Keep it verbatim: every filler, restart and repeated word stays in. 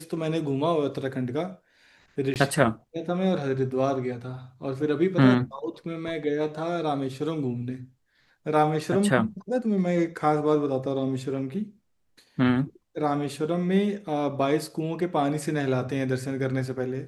तो मैंने घूमा हुआ है उत्तराखंड का। ऋषिकेश अच्छा। गया था मैं और हरिद्वार गया था। और फिर अभी पता है हम्म। साउथ में मैं गया था रामेश्वरम घूमने। रामेश्वरम अच्छा। पता है तुम्हें, मैं एक खास बात बताता हूँ रामेश्वरम की। हम्म। रामेश्वरम में बाईस कुओं के पानी से नहलाते हैं दर्शन करने से पहले।